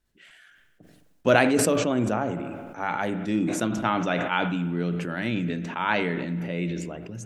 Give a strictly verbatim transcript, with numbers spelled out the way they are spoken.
But I get social anxiety. I I do. Sometimes, like, I'd be real drained and tired, and Paige is like, "Let's"